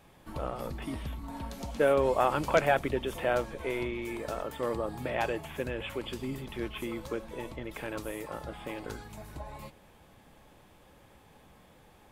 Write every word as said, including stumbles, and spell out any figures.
uh, piece. So uh, I'm quite happy to just have a uh, sort of a matted finish, which is easy to achieve with any kind of a, a sander.